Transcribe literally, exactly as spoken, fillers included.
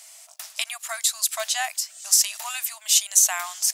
In your Pro Tools project, you'll see all of your Maschine sounds